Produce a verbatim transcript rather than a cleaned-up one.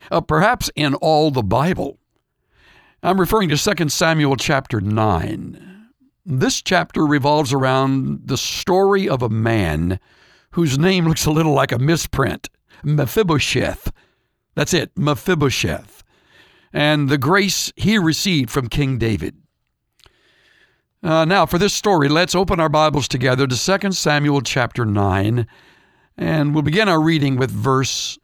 uh, perhaps in all the Bible. I'm referring to Second Samuel chapter nine. This chapter revolves around the story of a man whose name looks a little like a misprint, Mephibosheth. That's it, Mephibosheth. And the grace he received from King David. Uh, now, for this story, let's open our Bibles together to Second Samuel chapter nine, and we'll begin our reading with verse